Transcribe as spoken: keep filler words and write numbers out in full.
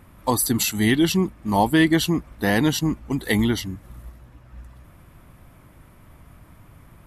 aus dem Schwedischen, Norwegischen, Dänischen und Englischen.